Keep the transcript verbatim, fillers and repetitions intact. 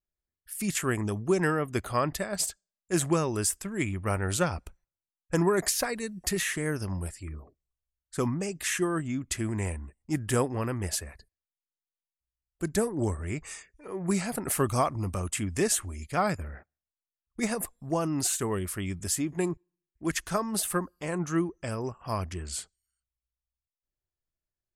featuring the winner of the contest as well as three runners-up, and we're excited to share them with you. So make sure you tune in. You don't want to miss it. But don't worry, we haven't forgotten about you this week either. We have one story for you this evening, which comes from Andrew L. Hodges.